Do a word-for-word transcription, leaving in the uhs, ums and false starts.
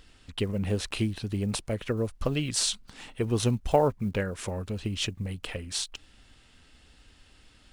given his key to the Inspector of Police. It was important, therefore, that he should make haste.